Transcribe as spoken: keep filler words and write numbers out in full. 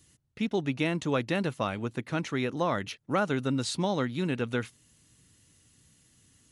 people began to identify with the country at large rather than the smaller unit of their